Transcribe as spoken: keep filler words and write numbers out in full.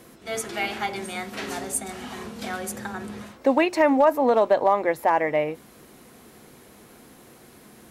There's a very high demand for medicine, and they always come. The wait time was a little bit longer Saturday.